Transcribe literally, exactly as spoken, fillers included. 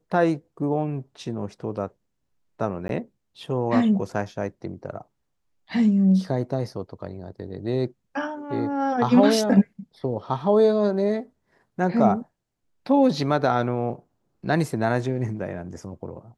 体育音痴の人だったのね。小はい。学校最初入ってみたら。はい。はい。機械体操とか苦手で。で、でああ、い母親、ましたね。そう、母親がね、なんはい。か、当時まだあの、何せななじゅうねんだいなんで、その頃は。